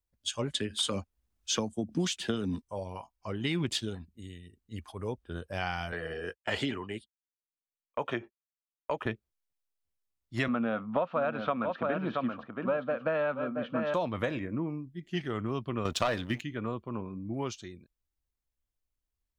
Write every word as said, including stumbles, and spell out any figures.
holde til. Så, så robustheden og, og levetiden i, i produktet er, øh, er helt unik. Okay, okay. Jamen, øh, hvorfor er det så, man skal vælge? Så, man skal vælge? Hvad, hvad, hvad er, hvad, hvis man står med valget? Nu, vi kigger jo noget på noget tegl, vi kigger noget på noget mursten.